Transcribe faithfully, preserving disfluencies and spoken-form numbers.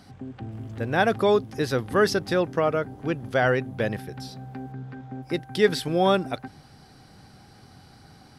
The NanoCoat is a versatile product with varied benefits. It gives one a